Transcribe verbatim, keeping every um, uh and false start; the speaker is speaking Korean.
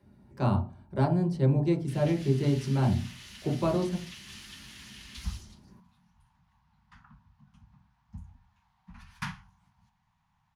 라는 제목의 기사를 게재했지만 곧바로 사...